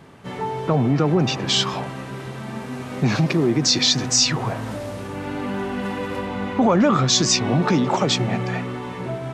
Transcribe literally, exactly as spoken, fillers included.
当我们遇到问题的时候，你能给我一个解释的机会。不管任何事情，我们可以一块去面对。